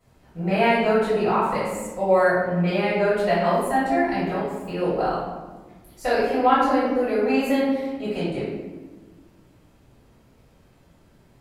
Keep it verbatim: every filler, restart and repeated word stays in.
May I go to the office? Or may I go to the health center? I don't feel well. So if you want to include a reason, you can do.